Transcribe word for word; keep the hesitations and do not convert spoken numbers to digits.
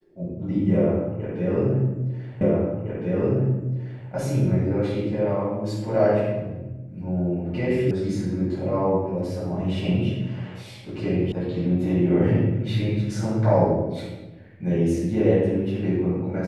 Liga, liga Bela, né? Liga Bela, né? Assim, mas eu achei que era algo esporádico, né? No, no que é feito as vistas do litoral em relação à enchente, porque a gente tá aqui no interior, enchente em São Paulo, né? Isso direto a gente vê quando começa